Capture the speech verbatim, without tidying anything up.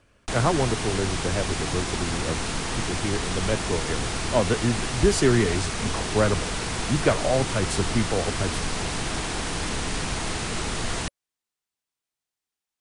Now, how wonderful is it to have the diversity of people here in the metro area? Oh, the, this area is incredible. You've got all types of people, all types of